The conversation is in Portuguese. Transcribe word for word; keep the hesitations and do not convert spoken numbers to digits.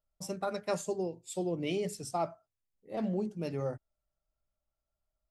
Você não tá naquela solo, solonência, sabe? É muito melhor.